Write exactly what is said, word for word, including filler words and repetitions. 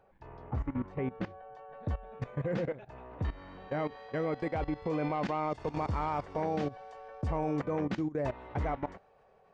I see you taping. Y'all gonna think I be pulling my rhymes from my iPhone. Tone, don't do that. I got my